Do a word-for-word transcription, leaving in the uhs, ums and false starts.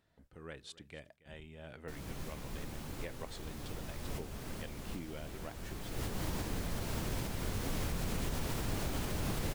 Perez to get a uh, very good run on him and get Russell into the next ball and cue uh, the Raptures.